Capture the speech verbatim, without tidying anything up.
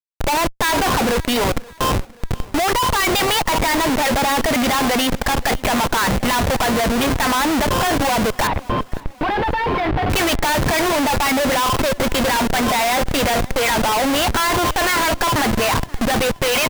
बहुत ताज़ा खबरों की ओर। मोटा पांडे में अचानक धड़बड़ाकर गिरा गरीब का कच्चा मकान, लाखों का जरूरी सामान दबकर हुआ बेकार। मुरादाबाद जनपद के विकास खंड मोटा पांडे ब्लॉक क्षेत्र की ग्राम पंचायत सीरसखेड़ा गाँव में आज उस समय हड़कंप मच गया जब एक पीड़ित